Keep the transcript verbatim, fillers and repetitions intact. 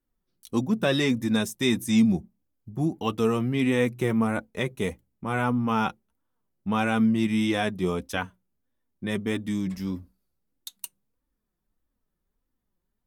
Oguta Lake dị na steeti Imo, bụ ọdọrọ mmiri eke mara, eke mara mma mara mmiri ya dị ọcha n'ebe dị jụụ.